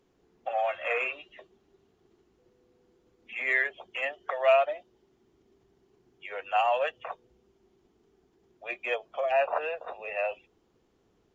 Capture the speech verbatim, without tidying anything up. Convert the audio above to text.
on age, years in karate, your knowledge. We give classes. We have